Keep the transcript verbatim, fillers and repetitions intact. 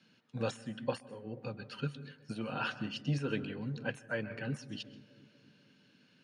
Was Südosteuropa betrifft, so erachte ich diese Region als einen ganz wichtigen.